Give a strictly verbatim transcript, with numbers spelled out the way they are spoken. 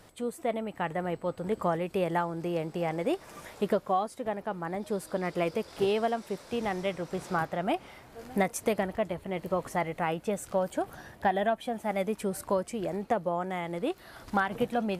చూస్తేనే మీకు అర్థమైపోతుంది క్వాలిటీ ఎలా ఉంది ఏంటి అనేది. ఇక కాస్ట్ కనుక మనం చూసుకున్నట్లయితే కేవలం ఫిఫ్టీన్ హండ్రెడ్ రూపీస్ మాత్రమే. నచ్చితే కనుక డెఫినెట్గా ఒకసారి ట్రై చేసుకోవచ్చు. కలర్ ఆప్షన్స్ అనేది చూసుకోవచ్చు ఎంత బాగున్నాయి అనేది. మార్కెట్లో మీ